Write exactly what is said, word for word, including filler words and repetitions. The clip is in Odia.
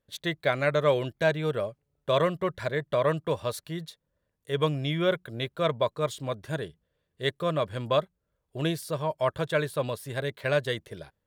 ଟି କାନାଡାର ଓଣ୍ଟାରିଓର ଟରୋଣ୍ଟୋଠାରେ ଟରୋଣ୍ଟୋ ହସ୍କିଜ୍ ଏବଂ ନ୍ୟୁୟର୍କ ନିକରବକର୍ସ ମଧ୍ୟରେ ଏକ ନଭେମ୍ବର, ଉଣେଇଶ ଶହ ଅଠଚାଳିଶ ମସିହାରେ ଖେଳାଯାଇଥିଲା ।